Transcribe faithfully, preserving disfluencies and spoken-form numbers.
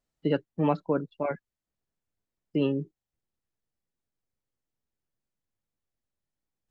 Você já tem umas cores fortes. Sim.